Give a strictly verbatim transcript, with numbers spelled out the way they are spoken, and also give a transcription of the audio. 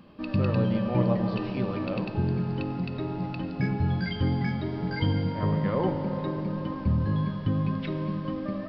Clearly need more levels of healing, though. There we go.